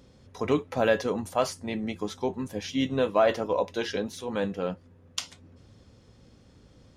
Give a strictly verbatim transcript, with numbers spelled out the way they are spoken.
Produktpalette umfasst neben Mikroskopen verschiedene weitere optische Instrumente.